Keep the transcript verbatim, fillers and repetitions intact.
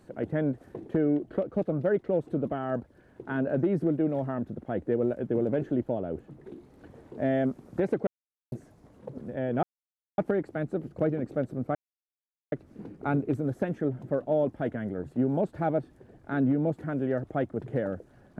I tend to cut them very close to the barb, and uh, these will do no harm to the pike. They will, they will eventually fall out. Um, this equipment is uh, not, not very expensive, it's quite inexpensive in fact, and is an essential for all pike anglers. You must have it, and you must handle your pike with care.